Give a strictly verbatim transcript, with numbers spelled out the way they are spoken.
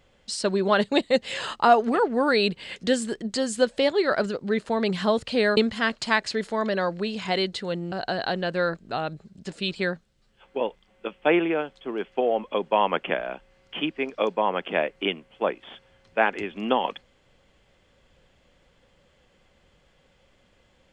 So we want to, uh, we're worried, does the, does the failure of reforming healthcare impact tax reform, and are we headed to an, a, another uh, defeat here? Well, the failure to reform Obamacare, keeping Obamacare in place, that is not